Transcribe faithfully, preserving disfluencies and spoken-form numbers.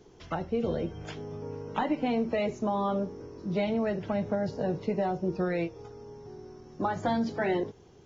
bipedally. I became Faith's mom January the twenty-first of two thousand three. My son's friend